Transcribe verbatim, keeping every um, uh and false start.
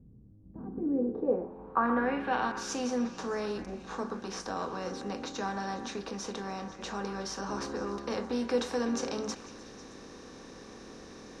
That'd be really cute. I know that season three will probably start with Nick's journal entry considering Charlie goes to the hospital. It'd be good for them to inter-